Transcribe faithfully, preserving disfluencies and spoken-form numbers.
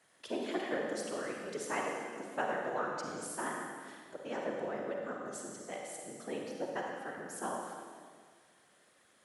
King had heard the story and decided that the feather belonged to his son, but the other boy would not listen to this and claimed the feather for himself.